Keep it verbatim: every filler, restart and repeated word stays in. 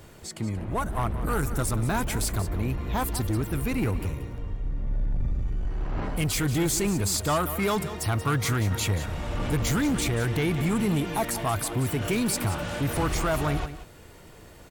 community. What on earth does a mattress company have to do with the video game? Introducing the Starfield Temper Dream Chair. The Dream Chair debuted in the Xbox booth at Gamescom before traveling